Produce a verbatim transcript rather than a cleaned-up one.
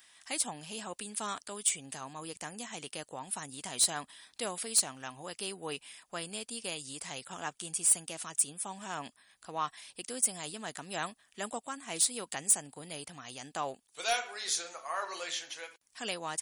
喺從氣候變化到全球貿易等一系列嘅廣泛議題上，都有非常良好嘅機會為呢啲嘅議題確立建設性嘅發展方向。佢話，亦都正係因為咁樣，兩國關係需要謹慎管理同埋引導。克里話，